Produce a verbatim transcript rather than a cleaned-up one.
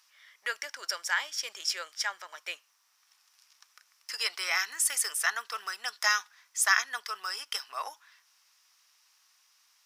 được tiêu thụ rộng rãi trên thị trường trong và ngoài tỉnh. Thực hiện đề án xây dựng xã nông thôn mới nâng cao, xã nông thôn mới kiểu mẫu,